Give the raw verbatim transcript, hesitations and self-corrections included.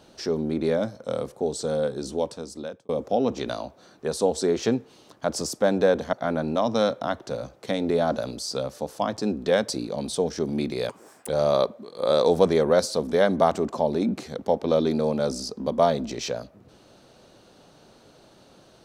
Social media, uh, of course, uh, is what has led to an apology now. The association had suspended her and another actor, Kehinde Adams, uh, for fighting dirty on social media uh, uh, over the arrest of their embattled colleague, popularly known as Baba Ijesha.